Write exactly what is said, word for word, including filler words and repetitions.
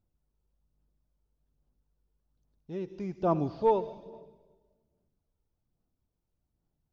Эй, ты там ушел?